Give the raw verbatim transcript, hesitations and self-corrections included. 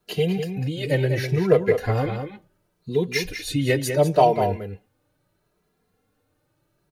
Kind wie einen Schnuller bekam, lutscht sie jetzt am Daumen.